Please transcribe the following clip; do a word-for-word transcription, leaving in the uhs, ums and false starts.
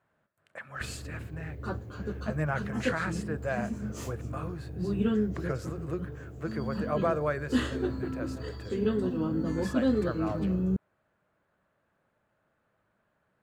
and we're stiff-necked. And then I contrasted that with Moses, because look, look, look at what. They, oh, by the way, this is in the New Testament too. The same terminology.